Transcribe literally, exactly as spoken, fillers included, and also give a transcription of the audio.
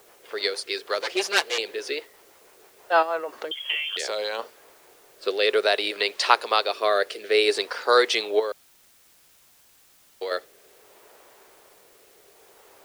For Yosuke's brother. He's not named, is he? No, I don't think yeah. so, yeah. So later that evening, Takamagahara conveys encouraging words.